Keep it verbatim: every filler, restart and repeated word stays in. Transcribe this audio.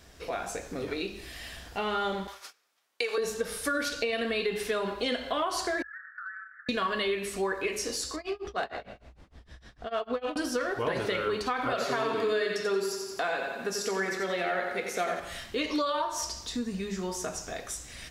classic movie. Yeah. Um, it was the first animated film in Oscar nominated for its screenplay. Uh, well deserved, well I deserved. think. We talk about Absolutely. how good those uh, the stories really are at Pixar. It lost to The Usual Suspects.